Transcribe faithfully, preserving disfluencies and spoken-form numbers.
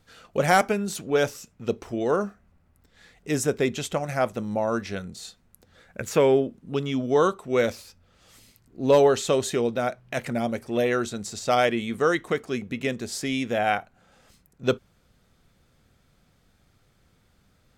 What happens with the poor is that they just don't have the margins. And so when you work with lower socioeconomic layers in society, you very quickly begin to see that the